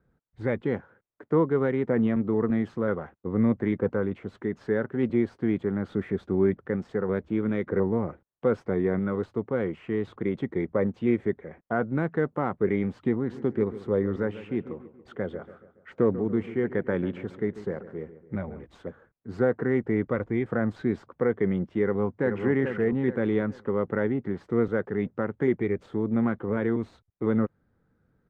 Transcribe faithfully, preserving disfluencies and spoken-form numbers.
За тех, кто говорит о нем дурные слова. Внутри католической церкви действительно существует консервативное крыло, постоянно выступающее с критикой понтифика. Однако Папа Римский выступил в свою защиту, сказав, что будущее католической церкви на улицах. Закрытые порты. Франциск прокомментировал также решение итальянского правительства закрыть порты перед судном «Аквариус»,